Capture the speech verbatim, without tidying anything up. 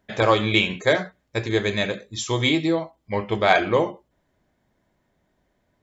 metterò il link, andatevi a vedere il suo video, molto bello.